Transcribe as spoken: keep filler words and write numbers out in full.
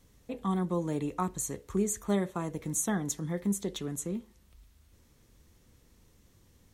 The Right Honourable Lady opposite please clarify the concerns from her constituency.